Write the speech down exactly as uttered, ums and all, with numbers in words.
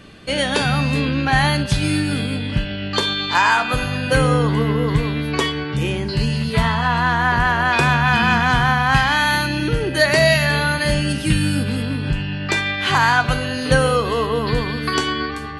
And you have a love in the end, and you have a love